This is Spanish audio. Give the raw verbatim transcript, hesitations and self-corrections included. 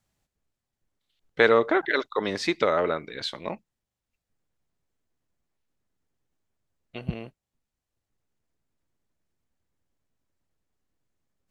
Pero creo que al comiencito hablan de eso, ¿no? Ujú.